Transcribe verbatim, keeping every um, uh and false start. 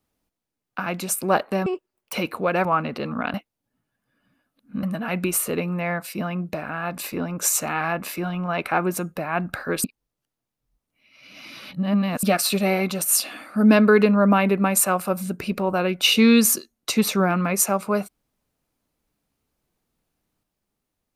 I just let them take what I wanted and run it. And then I'd be sitting there feeling bad, feeling sad, feeling like I was a bad person. And then yesterday, I just remembered and reminded myself of the people that I choose to surround myself with.